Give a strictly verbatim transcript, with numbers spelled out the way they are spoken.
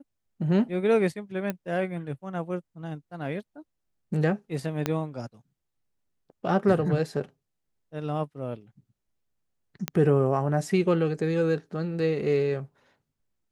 Ujú. Yo creo que simplemente a alguien le fue una puerta, una ventana abierta ¿Ya? y se metió un gato. Ah, claro, puede ser. Es lo más probable. Pero aún así, con lo que te digo del duende,